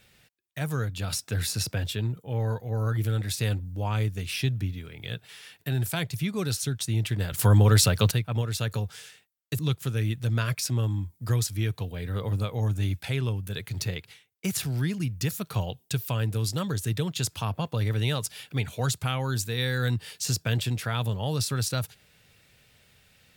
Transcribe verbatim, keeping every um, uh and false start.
ever adjust their suspension or or even understand why they should be doing it. And in fact, if you go to search the internet for a motorcycle, take a motorcycle, look for the the maximum gross vehicle weight or, or the or the payload that it can take. It's really difficult to find those numbers. They don't just pop up like everything else. I mean, horsepower is there and suspension travel and all this sort of stuff.